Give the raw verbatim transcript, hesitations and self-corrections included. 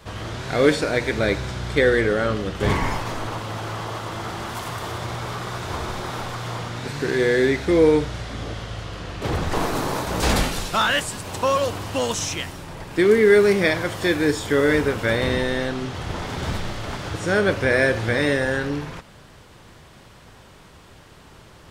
I wish I could like carry it around with me. It's pretty cool. Ah, this is total bullshit. Do we really have to destroy the van? It's not a bad van.